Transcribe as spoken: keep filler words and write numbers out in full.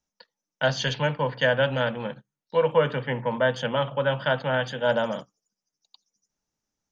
از چشمای پف کردت معلومه. برو خودتو فیلم کن بچه، من خودم ختم هرچی قلمم.